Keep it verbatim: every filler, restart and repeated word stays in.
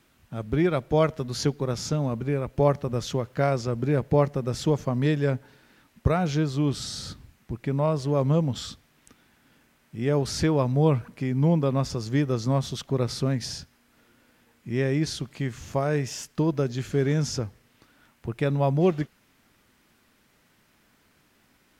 abrir a porta do seu coração, abrir a porta da sua casa, abrir a porta da sua família para Jesus, porque nós o amamos. E é o seu amor que inunda nossas vidas, nossos corações. E é isso que faz toda a diferença, porque é no amor de